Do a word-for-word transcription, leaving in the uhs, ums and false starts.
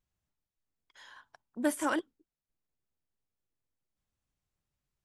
بس هقول